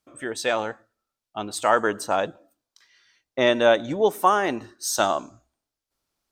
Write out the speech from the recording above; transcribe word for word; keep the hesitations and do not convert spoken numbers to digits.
if you're a sailor, on the starboard side, and uh, you will find some